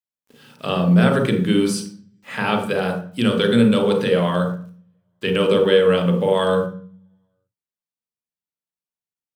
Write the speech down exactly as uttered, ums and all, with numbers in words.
Um, Maverick and Goose have that, you know, they're going to know what they are. They know their way around a bar.